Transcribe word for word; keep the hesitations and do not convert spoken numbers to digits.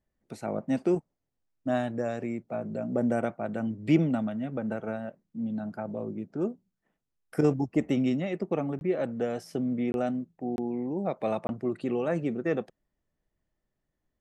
pesawatnya tuh. Nah, dari Padang, Bandara Padang B I M namanya, Bandara Minangkabau gitu, ke Bukit Tingginya itu kurang lebih ada sembilan puluh apa delapan puluh kilo lagi. Berarti ada